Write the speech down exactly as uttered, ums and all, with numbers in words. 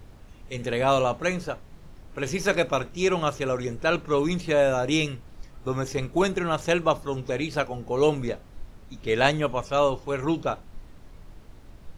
Entregado a la prensa, precisa que partieron hacia la oriental provincia de Darién, donde se encuentra una selva fronteriza con Colombia y que el año pasado fue ruta